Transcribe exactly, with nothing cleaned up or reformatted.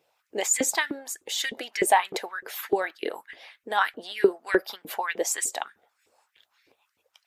The systems should be designed to work for you, not you working for the system.